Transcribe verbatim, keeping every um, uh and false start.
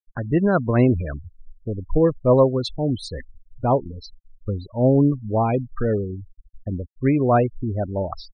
I did not blame him, for the poor fellow was homesick, doubtless, for his own wide prairie and the free life he had lost.